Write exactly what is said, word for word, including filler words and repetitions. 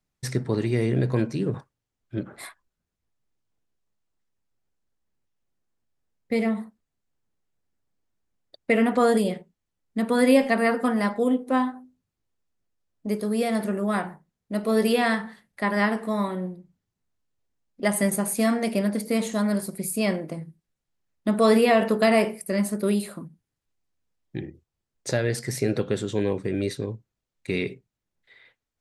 Es que podría irme contigo. Mm, Pero, pero no podría. No podría cargar con la culpa de tu vida en otro lugar. No podría cargar con la sensación de que no te estoy ayudando lo suficiente. No podría ver tu cara de que extrañas a tu hijo. mm. Sabes que siento que eso es un eufemismo, que